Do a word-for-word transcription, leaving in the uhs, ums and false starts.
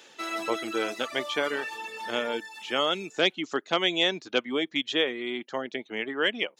Welcome to Nutmeg Chatter. Uh, John, thank you for coming in to W A P J Torrington Community Radio.